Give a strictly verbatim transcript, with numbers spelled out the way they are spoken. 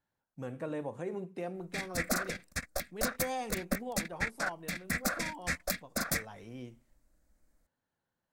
เหมือนกันเลยบอกเฮ้ยมึงเตรียมมึงแกล้งอะไรกันเนี่ยไม่ได้แกล้งเนี่ยกูเพิ่งออกจากห้องสอบเนี่ยมึงไม่สอบบอกอะไร